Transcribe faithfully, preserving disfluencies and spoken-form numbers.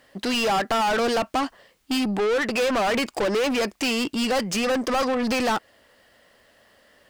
ಅಂತೂ ಈ ಆಟ ಆಡೋಲ್ಲಪ್ಪ. ಈ ಬೋರ್ಡ್ ಗೇಮ್ ಆಡಿದ ಕೊನೆ ವ್ಯಕ್ತಿ ಈಗ ಜೀವಂತವಾಗಿ ಉಳ್ದಿಲ್ಲ.